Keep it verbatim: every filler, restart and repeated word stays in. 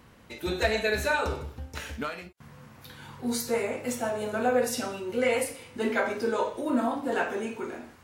¿Tú estás interesado? No hay... Usted está viendo la versión inglés del capítulo uno de la película.